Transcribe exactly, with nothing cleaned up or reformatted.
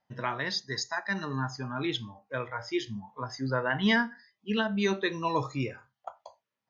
centrales destacan el nacionalismo, el racismo, la ciudadanía y la biotecnología.